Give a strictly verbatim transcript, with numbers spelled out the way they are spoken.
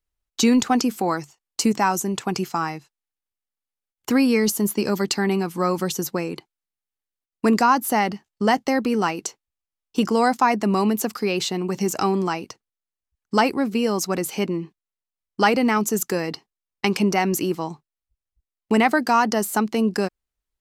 June twenty-fourth, two thousand twenty-five. Three years since the overturning of Roe versus Wade. When God said, "Let there be light," He glorified the moments of creation with His own light. Light reveals what is hidden. Light announces good and condemns evil. Whenever God does something good,